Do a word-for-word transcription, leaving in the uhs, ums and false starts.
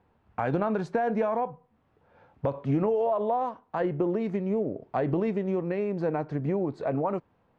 I don't understand, Ya Rab. But you know, oh Allah, I believe in you. I believe in your names and attributes. And one of